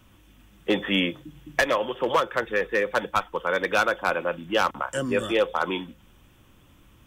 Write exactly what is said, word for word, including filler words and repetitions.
Inti, and almost one country say find the passport and the Ghana card and the Yama. Yes, family.